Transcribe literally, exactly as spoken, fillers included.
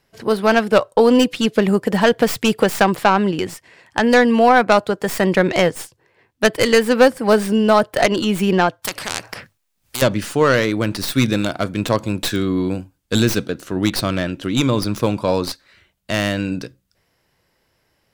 was one of the only people who could help us speak with some families and learn more about what the syndrome is. But Elizabeth was not an easy nut to crack. Yeah, before I went to Sweden, I've been talking to Elizabeth for weeks on end through emails and phone calls, and